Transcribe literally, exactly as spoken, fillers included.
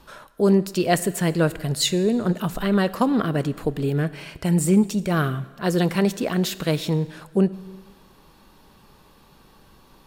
Und die erste Zeit läuft ganz schön und auf einmal kommen aber die Probleme, dann sind die da. Also dann kann ich die ansprechen und